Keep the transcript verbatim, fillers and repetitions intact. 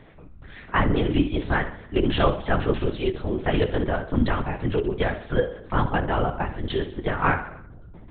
按年率计算，零售销售数据从三月份的增长百分之五点四放缓到了百分之四点二。